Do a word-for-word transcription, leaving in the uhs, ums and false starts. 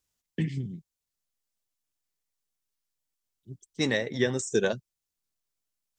İkisine yanı sıra